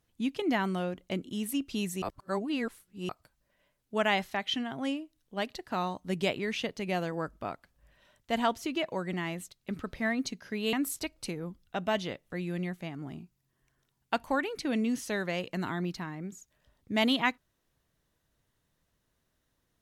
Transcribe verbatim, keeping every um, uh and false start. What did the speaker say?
you can download an easy-peasy or weird what I affectionately like to call the Get Your Shit Together workbook that helps you get organized in preparing to create and stick to a budget for you and your family. According to a new survey in the Army Times, many act-